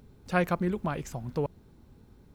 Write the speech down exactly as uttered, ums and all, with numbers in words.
ใช่ครับมีลูกหมาอีกสองตัว